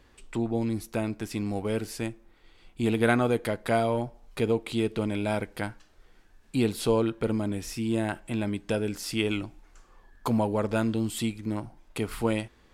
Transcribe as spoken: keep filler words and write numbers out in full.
Estuvo un instante sin moverse, y el grano de cacao quedó quieto en el arca, y el sol permanecía en la mitad del cielo, como aguardando un signo que fue